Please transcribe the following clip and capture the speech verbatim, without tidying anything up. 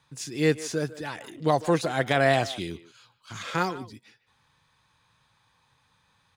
It's it's uh, well. First, I got to ask you, how